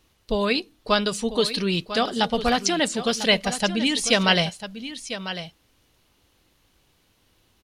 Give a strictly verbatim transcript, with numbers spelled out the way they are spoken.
Poi, quando fu costruito, la popolazione fu costretta a stabilirsi a Malé.